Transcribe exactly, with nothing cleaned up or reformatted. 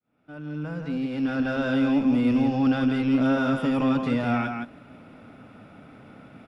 الذين لا يؤمنون بالآخرة